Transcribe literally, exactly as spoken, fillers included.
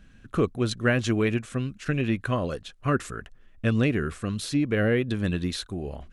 Cook was graduated from Trinity College, Hartford, and later from Seabury Divinity School.